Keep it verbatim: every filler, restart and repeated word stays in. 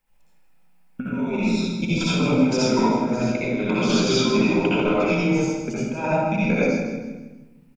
Luis hizo muchas compras en el proceso de fotografías está diverso.